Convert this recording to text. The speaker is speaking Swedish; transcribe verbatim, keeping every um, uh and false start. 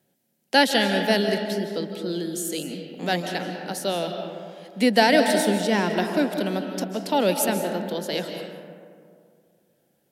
Där känner jag mig väldigt people pleasing, verkligen. Alltså, det där är också så jävla sjukt. Och när man tar då exemplet att då säga